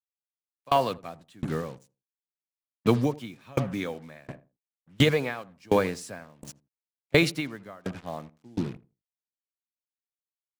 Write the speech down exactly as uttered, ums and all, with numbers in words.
followed by the two girls. The Wookiee hugged the old man, giving out joyous sounds. Hasty regarded Han coolly.